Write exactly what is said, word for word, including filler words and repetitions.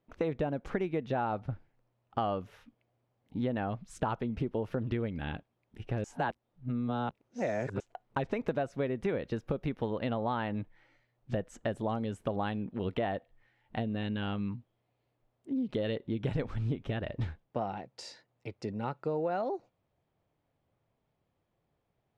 they've done a pretty good job of, you know, stopping people from doing that, because that, uh, yeah. I think the best way to do it, just put people in a line that's as long as the line will get, and then um, you get it, you get it when you get it. But it did not go well.